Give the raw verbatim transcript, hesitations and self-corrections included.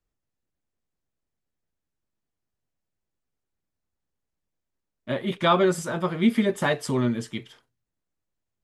Äh, ich glaube, dass es einfach, wie viele Zeitzonen es gibt.